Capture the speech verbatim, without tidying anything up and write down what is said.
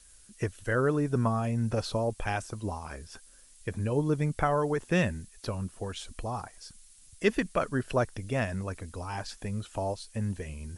If verily the mind thus all passive lies, if no living power within its own force supplies, if it but reflect again like a glass things false and vain,